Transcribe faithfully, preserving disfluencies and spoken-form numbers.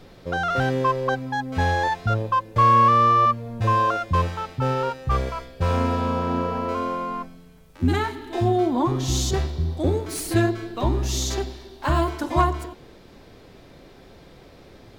Main aux hanches, on se penche à droite.